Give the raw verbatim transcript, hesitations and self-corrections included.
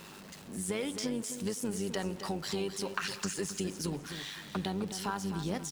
seltenst wissen sie dann konkret so, ach, das ist die, so. Und dann gibt es Phasen wie jetzt,